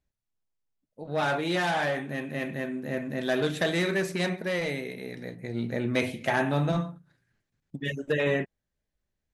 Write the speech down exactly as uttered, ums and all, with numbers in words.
O había en, en, en, en, en- en la lucha libre siempre el, el- el mexicano, ¿no? Desde,